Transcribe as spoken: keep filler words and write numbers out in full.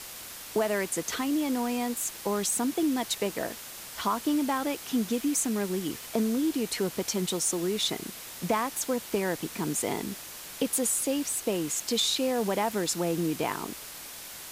Whether it's a tiny annoyance or something much bigger, talking about it can give you some relief and lead you to a potential solution. That's where therapy comes in. It's a safe space to share whatever's weighing you down.